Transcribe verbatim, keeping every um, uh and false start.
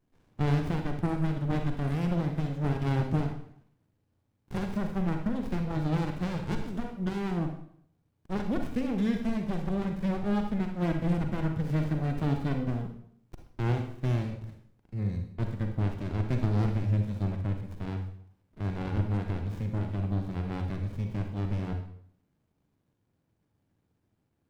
Uh, I think the program, the way that they're handling things right now, but that's from our first thing was a lot of time. I just don't know. Like, what team do you think is going to ultimately be in a better position when it's all said and done? I think, hmm, that's a good question. I think a lot of it hinges on the coaching staff. And uh, I'm not going to see Brent Venables, and I'm not going to see Jeff Libby.